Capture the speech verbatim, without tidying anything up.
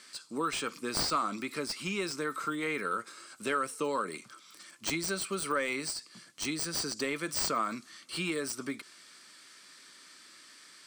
worship this Son because he is their creator, their authority. Jesus was raised. Jesus is David's son. He is the beginning.